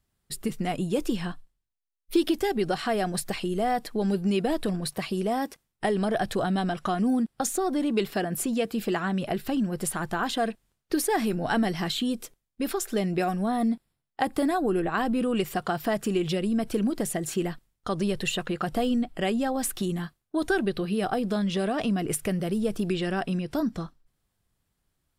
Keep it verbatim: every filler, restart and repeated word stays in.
استثنائيتها. في كتاب ضحايا مستحيلات ومذنبات المستحيلات المرأة أمام القانون الصادر بالفرنسية في العام ألفين وتسعة عشر، تساهم أمل هاشيت بفصل بعنوان التناول العابر للثقافات للجريمة المتسلسلة، قضية الشقيقتين ريا وسكينة، وتربط هي أيضاً جرائم الإسكندرية بجرائم طنطا.